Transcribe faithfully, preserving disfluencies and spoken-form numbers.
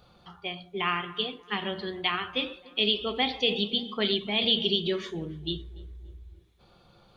Larghe, arrotondate e ricoperte di piccoli peli grigio fulvi.